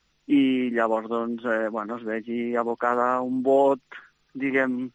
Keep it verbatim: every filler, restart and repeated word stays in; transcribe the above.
i llavors doncs, eh, bueno, es vegi abocada a un vot, diguem,